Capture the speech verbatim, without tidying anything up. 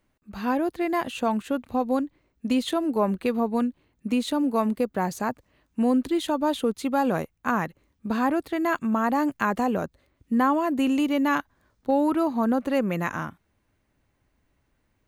ᱵᱷᱟᱨᱚᱛ ᱨᱮᱱᱟᱜ ᱥᱚᱝᱥᱚᱫ ᱵᱷᱚᱵᱚᱱ, ᱫᱤᱥᱚᱢ ᱜᱚᱢᱠᱮ ᱵᱷᱚᱵᱚᱱ, ᱫᱤᱥᱚᱢ ᱜᱚᱢᱠᱮ ᱯᱨᱟᱥᱟᱫ, ᱢᱚᱱᱛᱨᱤᱥᱚᱵᱷᱟ ᱥᱚᱪᱤᱵᱟᱞᱚᱭ ᱟᱨ ᱵᱷᱟᱨᱚᱛ ᱨᱮᱱᱟᱜ ᱢᱟᱨᱟᱝ ᱟᱫᱟᱞᱚᱛ ᱱᱟᱣᱟ ᱫᱤᱞᱞᱤ ᱨᱮᱱᱟᱜ ᱯᱳᱣᱨᱚ ᱦᱚᱱᱚᱛ ᱨᱮ ᱢᱮᱱᱟᱜᱼᱟ ᱾